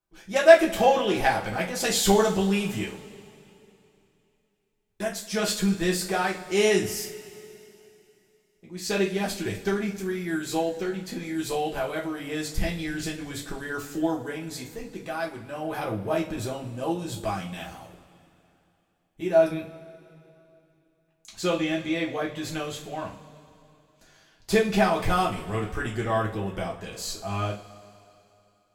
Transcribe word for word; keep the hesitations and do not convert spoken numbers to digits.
Yeah, that could totally happen. I guess I sort of believe you. That's just who this guy is. I think we said it yesterday. thirty-three years old, thirty-two years old, however he is, ten years into his career, four rings. You think the guy would know how to wipe his own nose by now? He doesn't. So the N B A wiped his nose for him. Tim Kawakami wrote a pretty good article about this. Uh,